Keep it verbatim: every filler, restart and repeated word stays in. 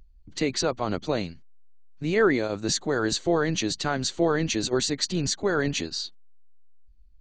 takes up on a plane. The area of the square is four inches times four inches or sixteen square inches.